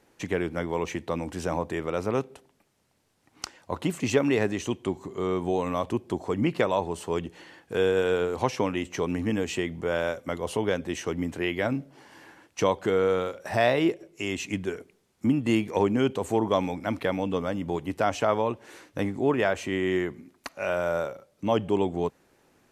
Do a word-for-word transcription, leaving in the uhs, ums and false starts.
sikerült megvalósítanunk tizenhat évvel ezelőtt. A kifli zsemléhez is tudtuk volna, tudtuk, hogy mi kell ahhoz, hogy hasonlítson, mint minőségbe, meg a szolgálat is, hogy mint régen, csak hely és idő. Mindig, ahogy nőtt a forgalmunk, nem kell mondanom ennyi bolt nyitásával, nekünk óriási nagy dolog volt